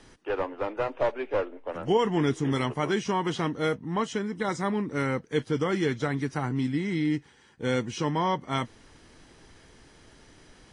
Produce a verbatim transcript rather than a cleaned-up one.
گرامی‌زن دارم تبریک عرض می‌کنم. قربونتون برم، فدای شما بشم. ما شنیدیم که از همون ابتدای جنگ تحمیلی شما